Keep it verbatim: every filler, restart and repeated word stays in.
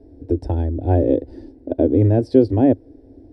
at the time. I, I mean, that's just my